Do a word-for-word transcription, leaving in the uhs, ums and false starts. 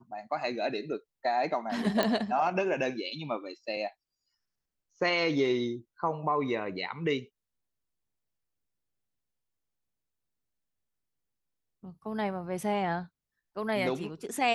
bạn có thể gỡ điểm được cái câu này. Nó rất là đơn giản nhưng mà về xe. Xe gì không bao giờ giảm đi? Câu này mà về xe à? Câu này là chỉ có Đúng, chữ xe